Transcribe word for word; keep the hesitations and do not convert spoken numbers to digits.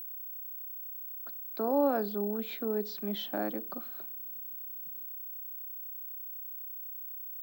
кто озвучивает смешариков